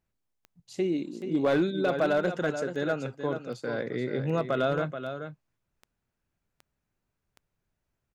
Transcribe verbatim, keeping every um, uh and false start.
Sí, sí, igual, igual la palabra la stracciatella no es corta, o sea, es, es una palabra, una palabra